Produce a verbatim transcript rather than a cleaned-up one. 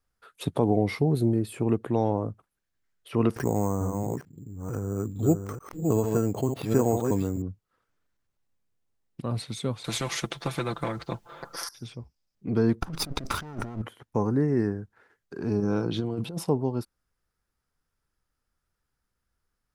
C'est pas grand-chose, mais sur le plan, euh, sur le plan euh, euh, groupe, ça va faire une grande différence quand même. Ah, c'est sûr, c'est sûr, je suis tout à fait d'accord avec toi. C'est sûr. Ben écoute, c'était très agréable de te parler et, et, euh, j'aimerais bien savoir